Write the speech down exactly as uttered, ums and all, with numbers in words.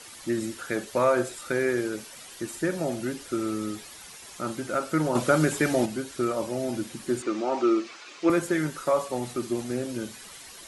j'hésiterai pas et ce serait, et c'est mon but, euh, un but un peu lointain, mais c'est mon but euh, avant de quitter ce monde, euh, pour laisser une trace dans ce domaine